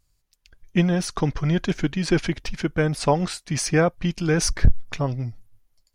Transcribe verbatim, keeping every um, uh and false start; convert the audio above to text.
Innes komponierte für diese fiktive Band Songs, die sehr Beatlesk klangen.